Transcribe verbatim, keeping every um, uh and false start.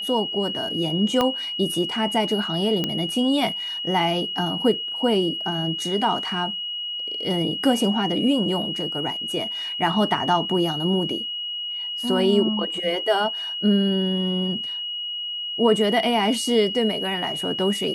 做过的研究以及他在这个行业里面的经验来呃会会呃指导他呃个性化的运用这个软件，然后达到不一样的目的。所以我觉得嗯我觉得 A I 是对每个人来说都是一